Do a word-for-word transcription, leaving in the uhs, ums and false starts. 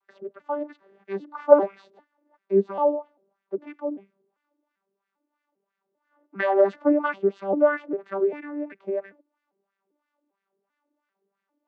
The place is Christ, is all the people need. Now let's pretty much your salvation until we enter into the canon.